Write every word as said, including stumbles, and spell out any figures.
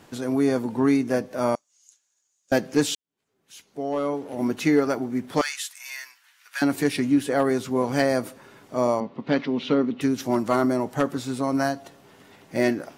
and we have agreed that uh, that this spoil or material that will be placed in the beneficial use areas will have uh, perpetual servitudes for environmental purposes on that. And